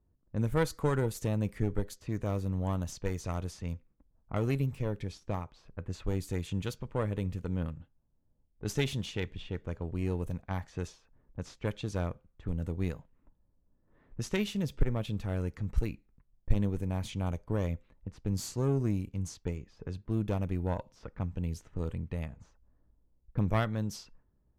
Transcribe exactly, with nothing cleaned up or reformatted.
In the first quarter of Stanley Kubrick's two thousand one A Space Odyssey, our leading character stops at this way station just before heading to the moon. The station's shape is shaped like a wheel with an axis that stretches out to another wheel. The station is pretty much entirely complete. Painted with an astronautic gray, it's been slowly in space as Blue Donaby Waltz accompanies the floating dance. Compartments